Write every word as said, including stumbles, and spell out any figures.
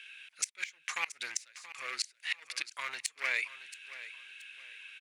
A special providence, I suppose, helped it on its way.